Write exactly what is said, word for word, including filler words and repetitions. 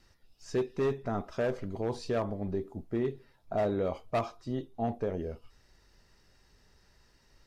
C'était un trèfle grossièrement découpé à leur partie antérieure.